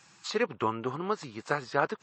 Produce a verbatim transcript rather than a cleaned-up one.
صرف دۄن دۄہن منٛز ییٖژاہ زیادٕ